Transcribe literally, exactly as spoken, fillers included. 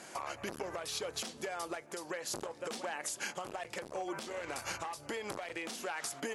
before I shut you down like the rest of the wax. Unlike an old burner, I've been writing tracks, been